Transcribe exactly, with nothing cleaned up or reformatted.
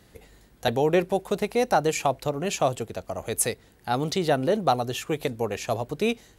তাই বোর্ডের পক্ষ থেকে তাদের সব ধরনের সহযোগিতা করা হয়েছে, এমনটি জানলেন বাংলাদেশ ক্রিকেট বোর্ডের সভাপতি